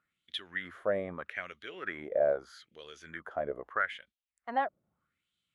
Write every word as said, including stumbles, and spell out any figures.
to reframe accountability as, well, as a new kind of oppression. And that